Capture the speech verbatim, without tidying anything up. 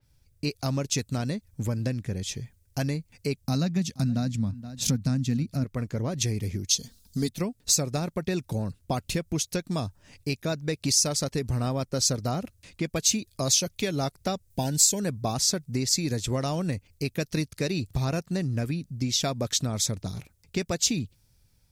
એ અમર ચેતનાને વંદન કરે છે અને એક અલગ જ અંદાજમાં શ્રદ્ધાંજલિ અર્પણ કરવા જઈ રહ્યું છે. મિત્રો, સરદાર પટેલ કોણ? પાઠ્યપુસ્તકમાં એકાદ બે કિસ્સા સાથે ભણાવાતા સરદાર, કે પછી અશક્ય લાગતા પાંચસો ને બાસઠ દેશી રજવાડાઓને એકત્રિત કરી ભારતને નવી દિશા બક્ષનાર સરદાર, કે પછી